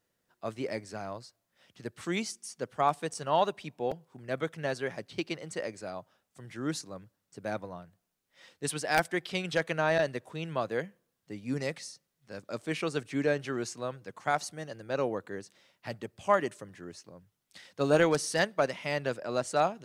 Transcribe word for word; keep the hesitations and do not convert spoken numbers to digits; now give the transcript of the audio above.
of the exiles, to the priests, the prophets, and all the people whom Nebuchadnezzar had taken into exile from Jerusalem to Babylon. This was after King Jeconiah and the queen mother, the eunuchs, the officials of Judah and Jerusalem, the craftsmen and the metalworkers had departed from Jerusalem. The letter was sent by the hand of Elasah,